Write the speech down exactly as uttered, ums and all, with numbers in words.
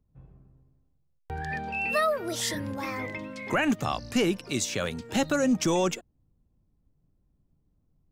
The wishing well. Grandpa Pig is showing Peppa and George